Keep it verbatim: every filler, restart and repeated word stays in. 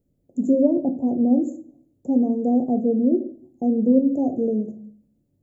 Jurong Apartments Kenanga Avenue and Boon Tat LINK.